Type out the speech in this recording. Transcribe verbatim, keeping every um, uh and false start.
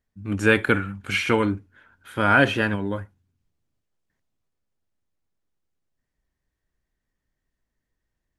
بتذاكر في الشغل. فعاش يعني والله.